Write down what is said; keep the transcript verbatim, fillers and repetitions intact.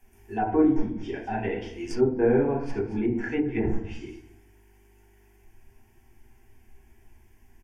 La politique avec les auteurs se voulait très diversifiée.